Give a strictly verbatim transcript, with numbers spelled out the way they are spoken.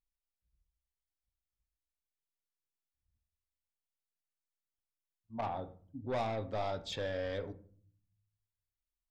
Ma guarda, c'è